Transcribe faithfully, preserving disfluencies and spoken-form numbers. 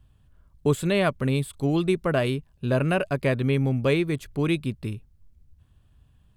ਉਸਨੇ ਆਪਣੀ ਸਕੂਲ ਦੀ ਪੜ੍ਹਾਈ ਲਰਨਰ ਅਕੈਡਮੀ, ਮੁੰਬਈ ਵਿੱਚ ਪੂਰੀ ਕੀਤੀ।